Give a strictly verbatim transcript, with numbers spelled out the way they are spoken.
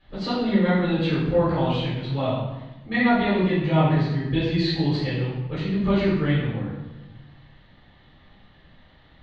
But suddenly remember that you're a poor college student as well. You may not be able to get a job because of your busy school schedule, but you can put your brain to work.